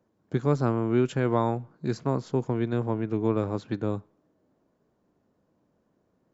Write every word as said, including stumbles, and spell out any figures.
because I'm wheelchair bound it's not so convenient for me to go the hospital